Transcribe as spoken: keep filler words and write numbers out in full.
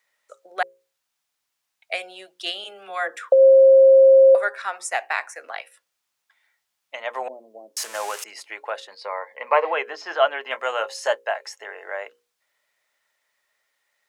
and you gain more tools to overcome setbacks in life. And everyone wants to know what these three questions are. And by the way, this is under the umbrella of setbacks theory, right?